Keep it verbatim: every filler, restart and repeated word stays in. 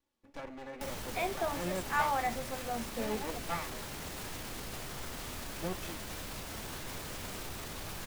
Entonces, ahora resuelva usted.